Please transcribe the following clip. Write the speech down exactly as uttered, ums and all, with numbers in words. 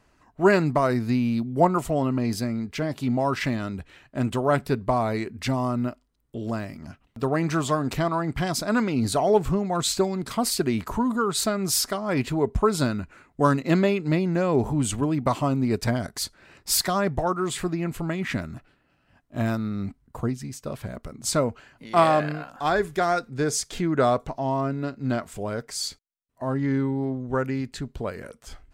Written by the wonderful and amazing Jackie Marchand and directed by John Lang. The Rangers are encountering past enemies, all of whom are still in custody. Kruger sends Skye to a prison where an inmate may know who's really behind the attacks. Skye barters for the information, and crazy stuff happens. So yeah. um, I've got this queued up on Netflix. Are you ready to play it?